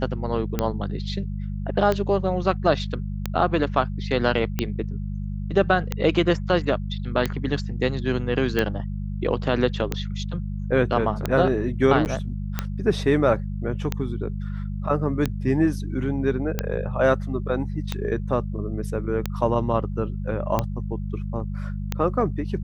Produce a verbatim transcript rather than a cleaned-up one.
tadım bana uygun olmadığı için birazcık oradan uzaklaştım. Daha böyle farklı şeyler yapayım dedim. Bir de ben Ege'de staj yapmıştım. Belki bilirsin, deniz ürünleri üzerine bir otelde çalışmıştım Evet evet. zamanında. Yani Aynen. görmüştüm. Bir de şeyi merak ettim. Yani çok özür dilerim. Kankam böyle deniz ürünlerini e, hayatımda ben hiç e, tatmadım. Mesela böyle kalamardır, e, ahtapottur falan. Kankam peki